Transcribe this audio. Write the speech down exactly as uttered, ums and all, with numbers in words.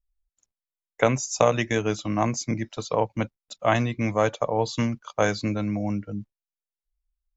Ganzzahlige Resonanzen gibt es auch mit einigen weiter außen kreisenden Monden.